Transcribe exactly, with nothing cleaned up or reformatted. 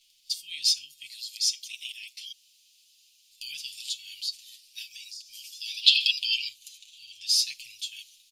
It's for yourself because we simply need a con both of the terms. That means multiplying the top and bottom of the second term.